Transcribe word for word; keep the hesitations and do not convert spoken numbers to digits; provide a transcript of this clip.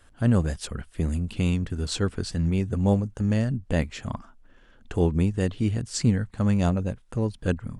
I know that sort of feeling came to the surface in me the moment the man Bagshaw told me that he had seen her coming out of that fellow's bedroom.